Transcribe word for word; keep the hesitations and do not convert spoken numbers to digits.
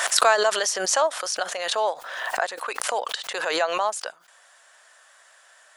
Squire Lovelace himself was nothing at all, but a quick thought to her young master.